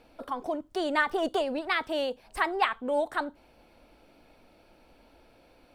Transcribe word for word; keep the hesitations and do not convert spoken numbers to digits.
ของคุณกี่นาทีกี่วินาทีฉันอยากรู้คำ